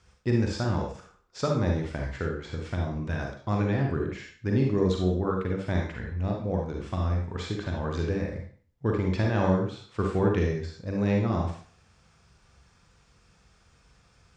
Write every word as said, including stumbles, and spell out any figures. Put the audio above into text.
In the South, some manufacturers have found that, on an average, the Negroes will work at a factory not more than five or six hours a day, working ten hours for four days and laying off